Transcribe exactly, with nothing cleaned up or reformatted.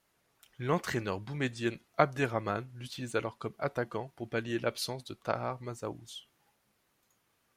L'entraîneur Boumedienne Abderrahmane l'utilise alors comme attaquant pour pallier l'absence de Tahar Mzaouz.